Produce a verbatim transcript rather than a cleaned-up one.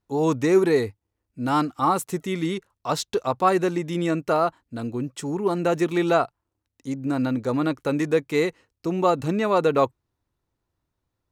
ಓ ದೇವ್ರೇ! ನಾನ್ ಆ ಸ್ಥಿತಿಲಿ ಅಷ್ಟ್ ಅಪಾಯ್ದಲ್ಲಿದೀನಿ ಅಂತ ನಂಗೊಂಚೂರೂ ಅಂದಾಜಿರ್ಲಿಲ್ಲ. ಇದ್ನ ನನ್ ಗಮನಕ್ ತಂದಿದ್ದಕ್ಕೆ ತುಂಬಾ ಧನ್ಯವಾದ, ಡಾಕ್.